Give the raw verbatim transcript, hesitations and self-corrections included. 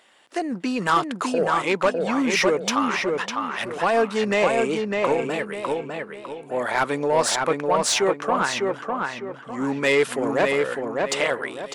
Then be not then coy, be not but coy, use your time, use your time, and while ye nay, go marry, go marry, or having lost, or having but once your prime, your prime, you may forever, forever tarry.